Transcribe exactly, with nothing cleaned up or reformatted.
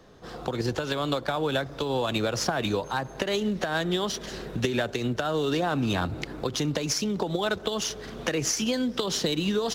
Porque se está llevando a cabo el acto aniversario a treinta años del atentado de AMIA. ochenta y cinco muertos, trescientos heridos.